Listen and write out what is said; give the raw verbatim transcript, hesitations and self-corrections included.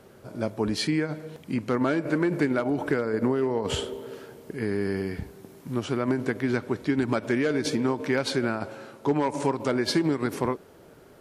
la policía y permanentemente en la búsqueda de nuevos, eh, no solamente aquellas cuestiones materiales, sino que hacen a cómo fortalecemos y reforzamos